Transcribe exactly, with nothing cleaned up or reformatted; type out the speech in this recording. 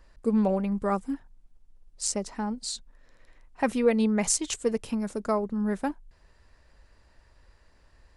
"Good morning, brother," said Hans. "Have you any message for the King of the Golden River?"